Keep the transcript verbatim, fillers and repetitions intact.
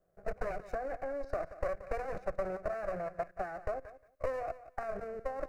Application è un software che riesce a penetrare nel mercato e a imporre